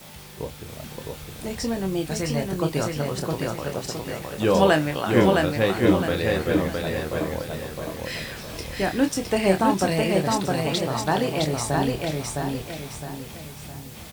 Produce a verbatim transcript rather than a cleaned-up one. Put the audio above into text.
Eikö se mennyt miitä silleen, että kotiotteluista kotiotteluista kotiotteluista? Molemmilla. Molemmilla. Kyllä, pelipeliä ja pelipeliä. Ja nyt sitten hei Tampereen Tampereen välierissä välierissä